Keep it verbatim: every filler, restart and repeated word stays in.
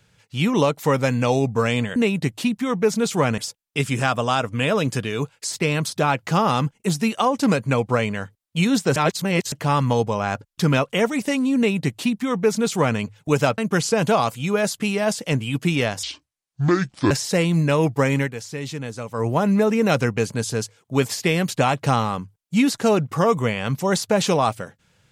You look for the no-brainer. Need to keep your business running. If you have a lot of mailing to do, Stamps dot com is the ultimate no-brainer. Use the Stamps dot com mobile app to mail everything you need to keep your business running with up to nine percent off U S P S and U P S. Make the same no-brainer decision as over one million other businesses with Stamps dot com. Use code PROGRAM for a special offer.